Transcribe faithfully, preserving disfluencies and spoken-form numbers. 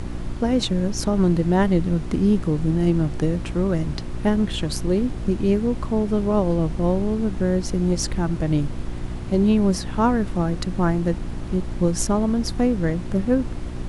Pleasure summoned the mandate of the eagle, the name of the truant. Anxiously, the eagle called the roll of all the birds in his company, and he was horrified to find that it was Solomon's favorite, the hoop.